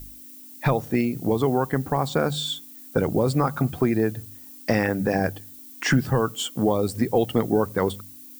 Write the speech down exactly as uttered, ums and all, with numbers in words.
Healthy was a work in process, that it was not completed, and that Truth Hurts was the ultimate work that was